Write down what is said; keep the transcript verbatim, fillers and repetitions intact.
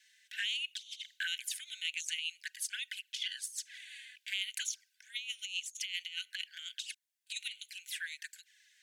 page. Uh, it's from a magazine, but there's no pictures, and it doesn't really stand out that much. You went looking through the